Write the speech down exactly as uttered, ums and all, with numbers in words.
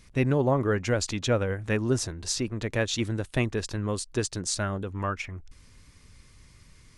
They no longer addressed each other. They listened, seeking to catch even the faintest and most distant sound of marching.